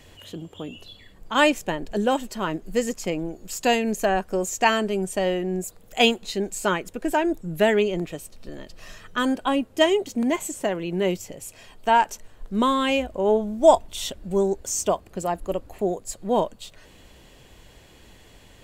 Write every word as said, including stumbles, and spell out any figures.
point. I've spent a lot of time visiting stone circles, standing stones, ancient sites, because I'm very interested in it. And I don't necessarily notice that my watch will stop, because I've got a quartz watch.